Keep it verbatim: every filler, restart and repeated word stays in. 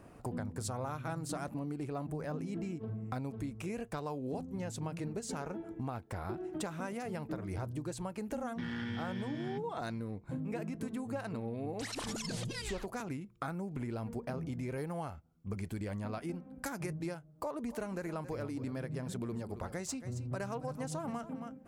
Lakukan kesalahan saat memilih lampu L E D. Anu pikir kalau wattnya semakin besar, maka cahaya yang terlihat juga semakin terang. Anu, anu, nggak gitu juga, anu. Suatu kali, Anu beli lampu L E D Renoir. Begitu dia nyalain, kaget dia. Kok lebih terang dari lampu L E D merek yang sebelumnya aku pakai sih? Padahal wattnya sama.